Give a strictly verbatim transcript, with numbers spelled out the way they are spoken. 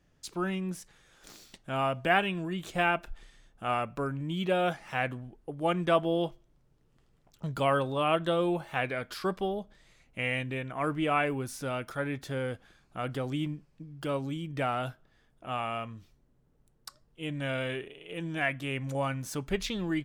Springs. Uh, batting recap, uh, Bernita had one double, Garlado had a triple, and an R B I was uh, credited to uh, Galida um, in uh, in that game one. So pitching recap.